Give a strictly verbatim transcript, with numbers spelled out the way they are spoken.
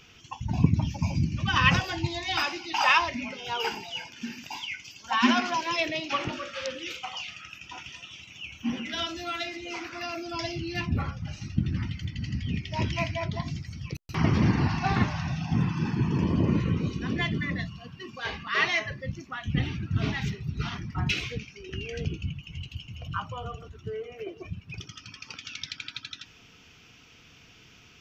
அடை பண்ணீங்கன்னே அடிச்சு சாகடிப்பேன் யாவும் ஒரு அளவுலதான் என்னையும் கொடுக்கப்படுகிறது இதுல வந்து நுழையிறீங்க இதுக்குள்ள வந்து நுழையிறீங்க தமிழ்நாட்டு மேடை வச்சு பாளையத்தை வச்சு அப்போ உங்களுக்கு